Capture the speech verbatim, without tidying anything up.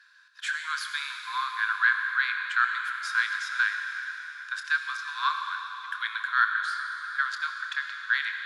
The tree was swinging along at a rapid rate, jarring from side to side. The step was a long one between the cars. There was no protecting grating.